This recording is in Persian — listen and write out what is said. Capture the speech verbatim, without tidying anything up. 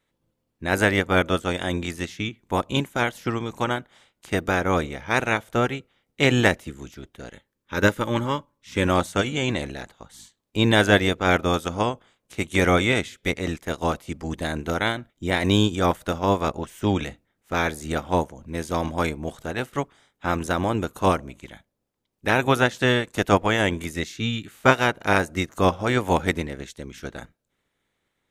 نظریه پردازهای انگیزشی با این فرض شروع میکنن که برای هر رفتاری علتی وجود داره. هدف اونها شناسایی این علت هاست. این نظریه پردازها که گرایش به التقاطی بودن دارن، یعنی یافته ها و اصول، فرضیه ها و نظام های مختلف رو همزمان به کار میگیرن. در گذشته کتاب های انگیزشی فقط از دیدگاه های واحدی نوشته می شدن.